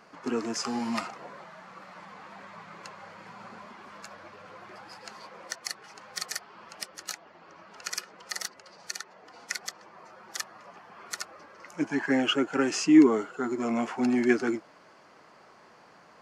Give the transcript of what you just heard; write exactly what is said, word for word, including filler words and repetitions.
Burada savunma. Это, конечно, красиво, когда на фоне веток